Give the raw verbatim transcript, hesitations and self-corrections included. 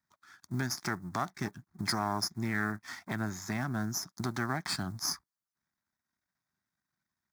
Mister Bucket draws near and examines the directions.